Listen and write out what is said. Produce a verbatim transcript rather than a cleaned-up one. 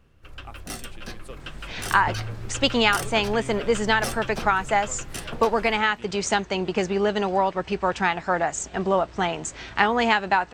Uh, speaking out and saying, listen, this is not a perfect process, but we're going to have to do something because we live in a world where people are trying to hurt us and blow up planes. I only have about